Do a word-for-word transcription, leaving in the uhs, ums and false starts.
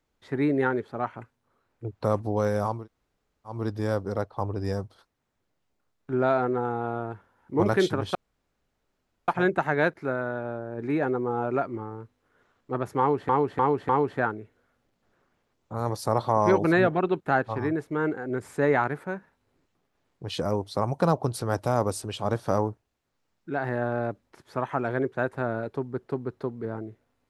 شيرين يعني بصراحة. طب وعمرو عمرو دياب، ايه رايك في عمرو دياب؟ لا انا ممكن مالكش ترشح مش لي انت حاجات ل... ليه. انا ما لا ما ما بسمعوش معوش معوش معوش يعني. انا وفي بصراحه اغنية وفي برضو بتاعت اه شيرين اسمها نساي، عارفها؟ مش قوي بصراحه، ممكن انا كنت سمعتها بس مش عارفها قوي. لا هي بصراحة الاغاني بتاعتها توب التوب التوب يعني.